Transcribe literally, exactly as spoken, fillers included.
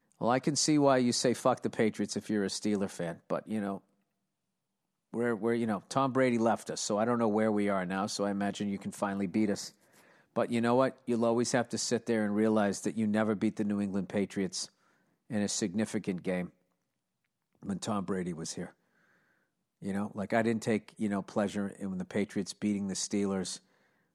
Well, I can see why you say fuck the Patriots if you're a Steeler fan, but, you know, we're, we're, you know, Tom Brady left us, so I don't know where we are now, so I imagine you can finally beat us. But you know what? You'll always have to sit there and realize that you never beat the New England Patriots in a significant game when Tom Brady was here. You know, like I didn't take, you know, pleasure in the Patriots beating the Steelers